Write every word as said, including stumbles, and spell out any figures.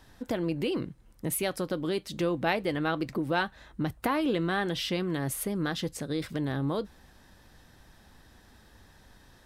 תלמידים. נשיא ארצות הברית ג'ו ביידן אמר בתגובה, מתי למען השם נעשה מה שצריך ונעמוד?